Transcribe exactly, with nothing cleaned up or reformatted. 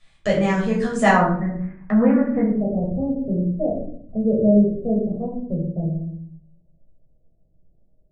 But now here comes Allison, and we must finish up our things for the trip and get ready to take the house for the summer.